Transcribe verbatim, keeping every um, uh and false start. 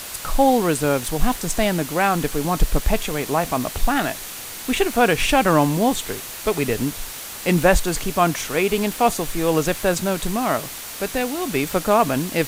Coal reserves will have to stay in the ground if we want to perpetuate life on the planet. We should have heard a shudder on Wall Street, but we didn't. Investors keep on trading in fossil fuel as if there's no tomorrow, but there will be for carbon if